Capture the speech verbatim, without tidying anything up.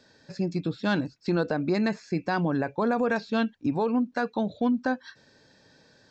instituciones, sino también necesitamos la colaboración y voluntad conjunta